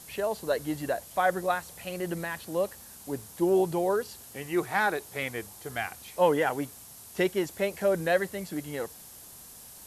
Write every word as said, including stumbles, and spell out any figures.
shell, so that gives you that fiberglass painted to match look with dual doors. And you had it painted to match. Oh yeah, we take his paint code and everything so we can get a